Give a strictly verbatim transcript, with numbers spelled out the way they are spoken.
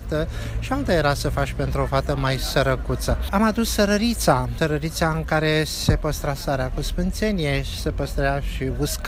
și alta era să faci pentru o fată mai sărăcuță. Am adus sărărița, sărărița în care se păstra sarea cu sfânțenie și se păstra și uscat.